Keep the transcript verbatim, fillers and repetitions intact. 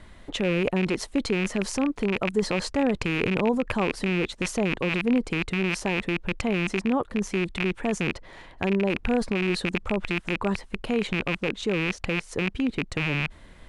tree and its fittings have something of this austerity in all the cults in which the saint or divinity to whom the sanctuary pertains is not conceived to be present, and make personal use of the property for the gratification of luxurious tastes imputed to him.